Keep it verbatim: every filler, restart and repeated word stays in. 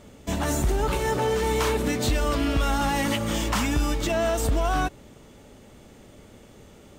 I still can't believe that you're mine. You just want